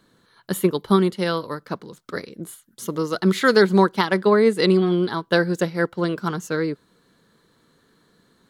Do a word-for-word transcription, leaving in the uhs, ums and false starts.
a single ponytail, or a couple of braids. So those, I'm sure there's more categories. Anyone out there who's a hair pulling connoisseur, you